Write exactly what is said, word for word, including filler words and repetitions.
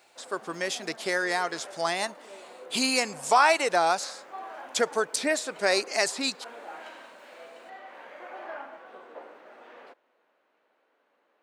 For permission to carry out his plan. He invited us to participate as he